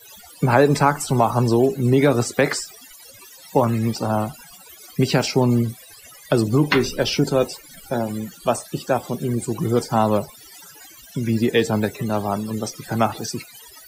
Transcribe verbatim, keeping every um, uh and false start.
einen halben Tag zu machen, so mega Respekt. Und äh, mich hat schon also wirklich erschüttert, ähm, was ich da von ihm so gehört habe, wie die Eltern der Kinder waren und was die vernachlässigt